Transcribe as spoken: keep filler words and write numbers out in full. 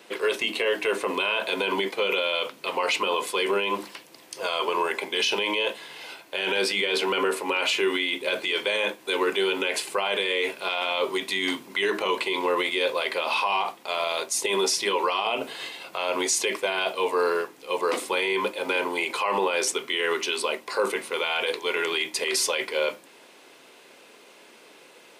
earthy character from that, and then we put a, a marshmallow flavoring uh, when we're conditioning it. And as you guys remember from last year, we at the event that we're doing next Friday, uh, we do beer poking where we get like a hot uh, stainless steel rod, uh, and we stick that over over a flame, and then we caramelize the beer, which is like perfect for that. It literally tastes like a